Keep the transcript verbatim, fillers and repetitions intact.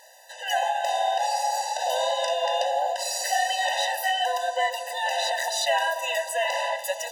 כנראה שזה לא, ואני כל שחשבתי על זה קצת